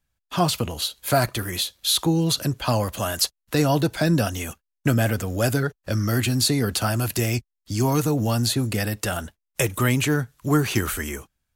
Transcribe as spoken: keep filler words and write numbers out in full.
Hospitals, factories, schools, and power plants, they all depend on you. No matter the weather, emergency, or time of day, you're the ones who get it done. At Grainger, we're here for you